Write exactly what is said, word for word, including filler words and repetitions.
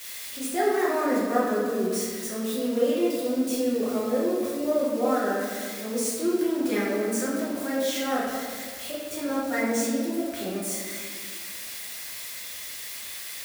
He still had on his rubber boots, so he waded into a little pool of water and was stooping down when something quite sharp picked him up by the seat of the pants.